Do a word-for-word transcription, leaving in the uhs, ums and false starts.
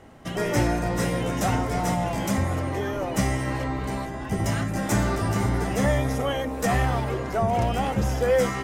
Things went down, but don't understand.